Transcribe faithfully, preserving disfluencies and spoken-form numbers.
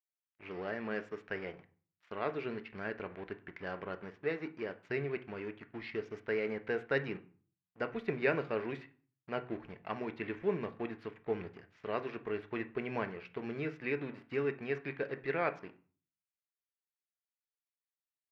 Желаемое состояние. Сразу же начинает работать петля обратной связи и оценивать мое текущее состояние тест один. Допустим, я нахожусь на кухне, а мой телефон находится в комнате. Сразу же происходит понимание, что мне следует сделать несколько операций.